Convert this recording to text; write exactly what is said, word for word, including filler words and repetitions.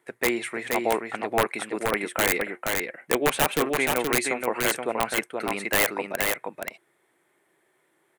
the pay is reasonable, and the work is good for your career. There was absolutely no reason for her to announce it to the entire company.